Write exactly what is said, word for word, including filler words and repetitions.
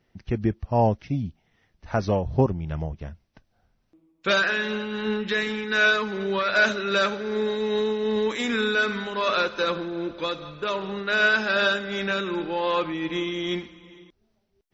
که به پاکی تظاهر می نمایند. فأنجيناه وأهله إلا امرأته قدرناها من الغابرين.